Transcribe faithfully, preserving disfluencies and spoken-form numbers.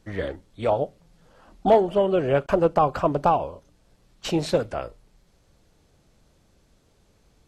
人有，梦中的人看得到看不到，青色等。